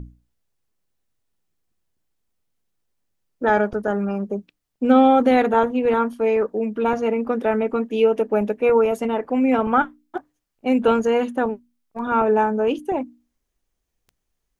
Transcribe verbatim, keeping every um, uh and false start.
Claro, totalmente. No, de verdad, Gibran, fue un placer encontrarme contigo. Te cuento que voy a cenar con mi mamá, entonces estamos hablando, ¿viste?